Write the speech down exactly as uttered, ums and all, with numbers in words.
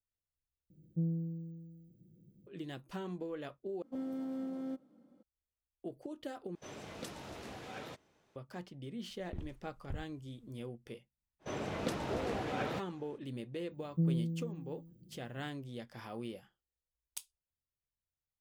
lina pambo la ua. Ukuta um... wakati dirisha limepakwa rangi nyeupe. Pambo limebebwa kwenye chombo cha rangi ya kahawia.